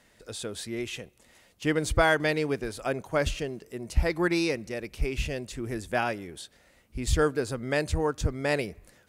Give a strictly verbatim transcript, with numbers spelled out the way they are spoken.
Association. Jim inspired many with his unquestioned integrity and dedication to his values. He served as a mentor to many